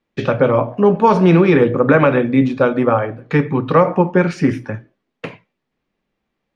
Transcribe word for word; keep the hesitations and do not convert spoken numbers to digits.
Questa però non può sminuire il problema del digital divide, che purtroppo persiste.